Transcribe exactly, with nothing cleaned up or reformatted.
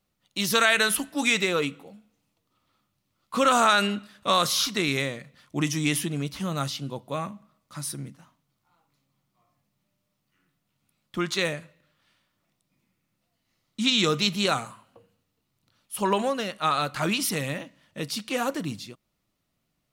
이스라엘은 속국이 되어 있고 그러한 시대에 우리 주 예수님이 태어나신 것과 같습니다. 둘째, 이 여디디야 솔로몬의 아, 다윗의 직계 아들이지요.